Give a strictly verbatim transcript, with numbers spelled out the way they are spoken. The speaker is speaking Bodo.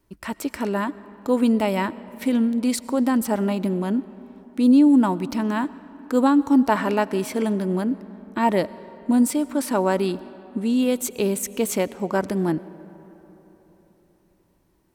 खाथि खाला, गविंदाया फिल्म डिस्को डान्सार नायदोंमोन, बिनि उनाव बिथाङा गोबां घन्टाहालागै सोलोंदोंमोन आरो मोनसे फोसावारि वी एच एस केसेट हगारदोंमोन।